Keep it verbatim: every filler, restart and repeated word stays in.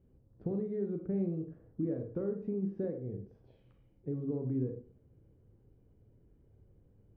twenty years of pain. We had thirteen seconds. It was going to be the